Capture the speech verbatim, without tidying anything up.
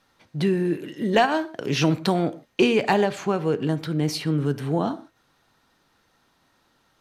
De là, j'entends et à la fois l'intonation de votre voix,